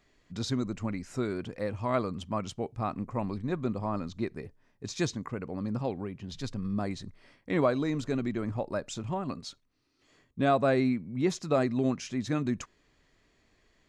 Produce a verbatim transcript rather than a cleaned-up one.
December the twenty-third at Highlands Motorsport Park in Cromwell. If you've never been to Highlands, get there. It's just incredible. I mean, the whole region is just amazing. Anyway, Liam's going to be doing hot laps at Highlands. Now, they yesterday launched, he's going to do